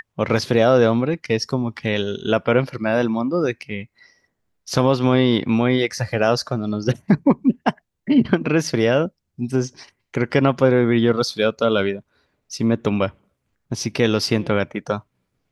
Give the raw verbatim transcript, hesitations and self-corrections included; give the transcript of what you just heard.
o resfriado de hombre, que es como que el- la peor enfermedad del mundo, de que somos muy, muy exagerados cuando nos da un resfriado. Entonces, creo que no podré vivir yo resfriado toda la vida. Sí me tumba. Así que lo siento, gatito.